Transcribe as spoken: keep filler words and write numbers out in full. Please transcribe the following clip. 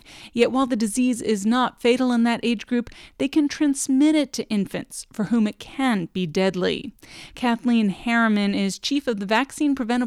Yet while the disease is not fatal in that age group, they can transmit it to infants, for whom it can be deadly. Kathleen Harriman is chief of the Vaccine Preventable